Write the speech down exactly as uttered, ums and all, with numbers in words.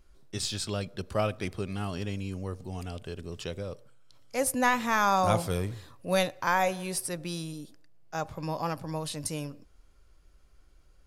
it's just like the product they putting out, it ain't even worth going out there to go check out. It's not how I feel you. When I used to be a promo on a promotion team,